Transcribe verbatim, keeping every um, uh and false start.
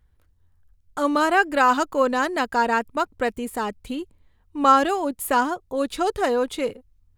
અમારા ગ્રાહકોના નકારાત્મક પ્રતિસાદથી મારો ઉત્સાહ ઓછો થયો છે.